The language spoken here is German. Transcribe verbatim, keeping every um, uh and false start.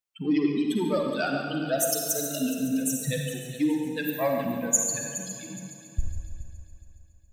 Toyo Ito war unter anderem Gastdozent an der Universität Tokio und der Frauen-Universität Tokio.